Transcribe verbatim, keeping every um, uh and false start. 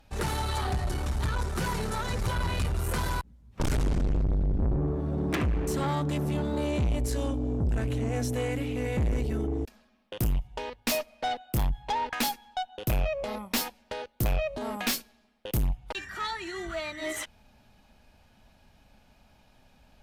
Talk if you need to, but I can't stay to hear you. We call you when it's